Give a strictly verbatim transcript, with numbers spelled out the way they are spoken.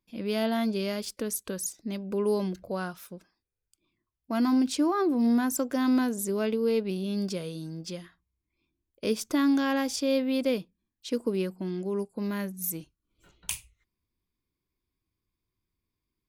ebya langi eya kitositosi ne bbulu omukwafu. Wano mu kiwonvu mu maaso g'amazzi waliwo ebiyinjayinja. Ekitangaala ky'ebire kikubye kungulu ku mazzi.